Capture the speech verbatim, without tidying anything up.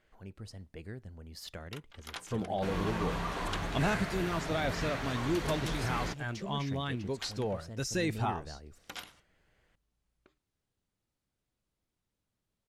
twenty percent bigger than when you started because it's from all over the world. I'm happy to announce that I have set up my new publishing house and online bookstore, The Safe House.